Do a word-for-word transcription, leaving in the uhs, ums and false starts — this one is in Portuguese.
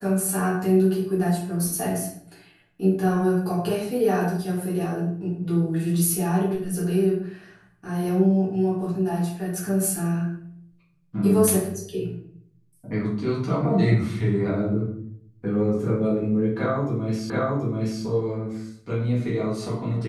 cansar tendo que cuidar de processo. Então, qualquer feriado, que é o feriado do judiciário brasileiro, aí é um- uma oportunidade para descansar. E Hum. você fez o quê? Eu, eu trabalhei no feriado. Eu trabalho no mercado, mas, mas só. Pra mim é feriado só quando